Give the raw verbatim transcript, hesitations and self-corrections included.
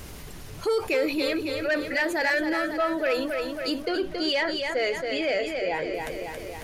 Hooker Him reemplazará a Norton Green y Turquía se despide este año.